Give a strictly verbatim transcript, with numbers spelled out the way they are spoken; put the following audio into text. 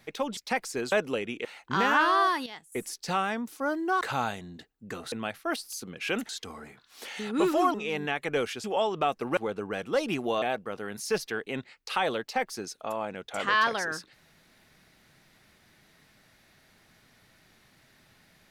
I told Texas Red Lady. Now ah, yes. It's time for a not kind ghost. In my first submission story. Ooh. Before in Nacogdoches, all about the red, where the Red Lady was, bad brother and sister in Tyler, Texas. Oh, I know Tyler, Tyler. Texas.